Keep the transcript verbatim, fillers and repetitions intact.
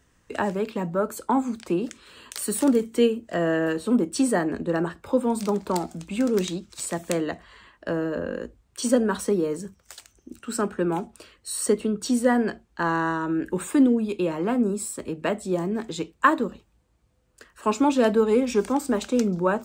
avec la box envoûtée. Ce sont des thés, euh, sont des tisanes de la marque Provence d'Antan biologique qui s'appelle euh, tisane marseillaise, tout simplement. C'est une tisane à, au fenouil et à l'anis et badiane. J'ai adoré. Franchement, j'ai adoré. Je pense m'acheter une boîte